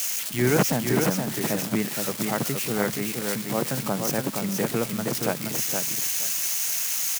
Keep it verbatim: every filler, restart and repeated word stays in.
Eurocentrism has been a particularly important concept in development studies.